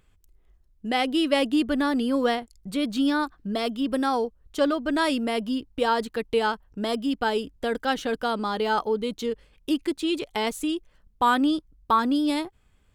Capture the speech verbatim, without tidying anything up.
Maggi वैगी बनानी होऐ जे जि'यां मैगी बनाओ चलो बनाई मैगी प्याज कट्टेआ मैगी पाई तड़का शड़का मारेआ ओह्दे च इक चीज ऐसी पानी पानी ऐ